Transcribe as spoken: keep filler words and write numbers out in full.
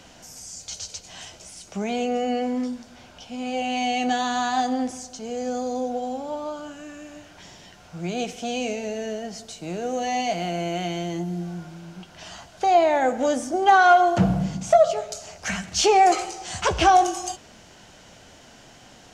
Spring came and still war refused to end. There was no soldier, crowd cheer had come.